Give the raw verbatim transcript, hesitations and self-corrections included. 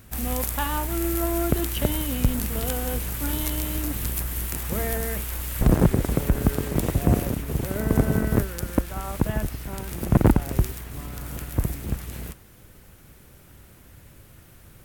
No power or the changeless flame. Where have you heard of that sunlight?